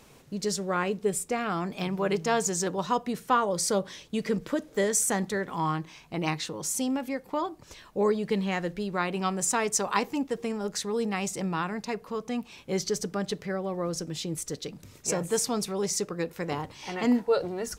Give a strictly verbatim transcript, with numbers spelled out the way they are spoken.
You just ride this down, and what it does is it will help you follow. So you can put this centered on an actual seam of your quilt, or you can have it be riding on the side. So I think the thing that looks really nice in modern type quilting is just a bunch of parallel rows of machine stitching. So yes. This one's really super good for that. And, and quilt, and this